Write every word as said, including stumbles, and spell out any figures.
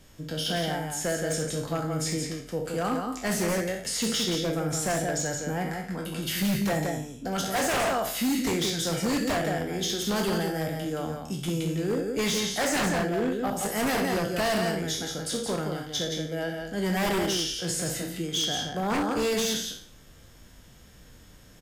mint a saját szervezetünk harminchét fokja, ezért szüksége van a szervezetnek mondjuk így fűteni. De most ez a fűtés, ez a hőtermelés, ez nagyon energia igénylő, és ezen belül az energia termelésnek a cukoranyagcserével nagyon erős összefüggése van, és